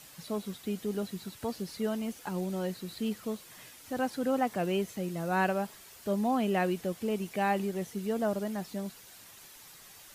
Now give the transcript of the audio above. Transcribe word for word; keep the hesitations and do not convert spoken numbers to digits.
pasó sus títulos y sus posesiones a uno de sus hijos, se rasuró la cabeza y la barba, tomó el hábito clerical y recibió la ordenación